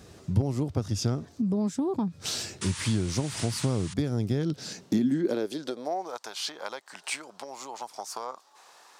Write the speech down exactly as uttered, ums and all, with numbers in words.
Bonjour Patricia. Bonjour. Et puis Jean-François Béringuel, élu à la ville de Mende, attaché à la culture. Bonjour Jean-François.